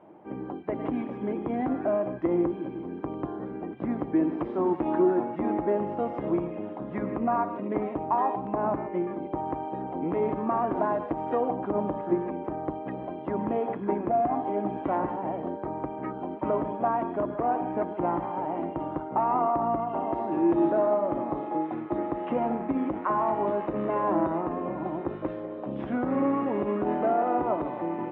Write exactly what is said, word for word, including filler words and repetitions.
that keeps me in a daze. You've been so good, you've been so sweet, you've knocked me off my feet, made my life so complete. You make me warm inside, float like a butterfly. Our love can be ours now. True